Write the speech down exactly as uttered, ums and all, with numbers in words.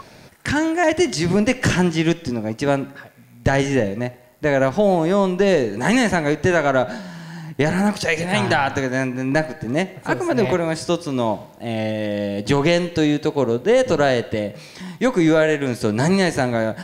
考えて自分で感じるっていうのが一番大事だよね。だから本を読んで何々さんが言ってたからやらなくちゃいけないんだとかじゃなくてね、あくまでもこれは一つの、えー、助言というところで捉えて、よく言われるんですよ。何々さんが